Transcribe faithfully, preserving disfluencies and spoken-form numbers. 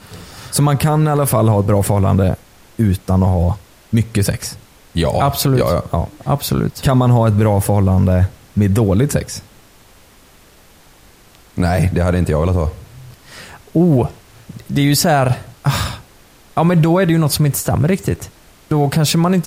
Så man kan i alla fall ha ett bra förhållande utan att ha mycket sex. Ja, absolut. Ja, ja. Ja. Absolut. Kan man ha ett bra förhållande med dåligt sex? Nej, det hade inte jag velat ha. Oh, det är ju så här... Ah, ja, men då är det ju något som inte stämmer riktigt. Då kanske man inte